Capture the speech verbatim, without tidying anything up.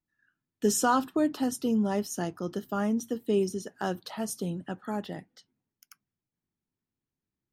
The software testing life cycle defines the phases of testing a project.